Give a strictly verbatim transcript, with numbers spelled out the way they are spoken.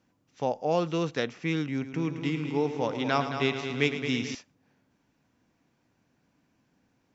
For all those that feel you two didn't go for enough dates, make these.